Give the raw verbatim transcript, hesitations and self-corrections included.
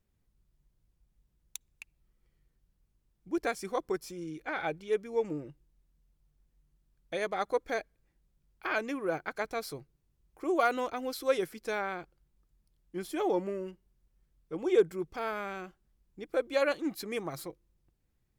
Buta si hɔ potii a adeɛ bi wɔ mu. Ɛyɛ baako pɛ a ne wura akata so. Kuruwa no ahosuo yɛ fitaa. Nsuo wɔ mu. Emu yɛ duru paa. Nipa biara ntumi mma so.